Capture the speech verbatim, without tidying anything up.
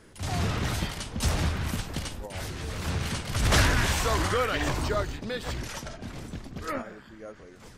So good I can charge admission. Alright, see you guys later.